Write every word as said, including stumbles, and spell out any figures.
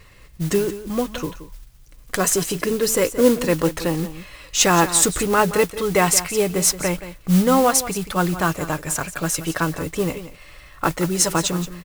D. Motru, clasificându-se între bătrâni, și-ar suprima dreptul de a scrie despre noua spiritualitate dacă s-ar clasifica între tineri. Ar trebui să facem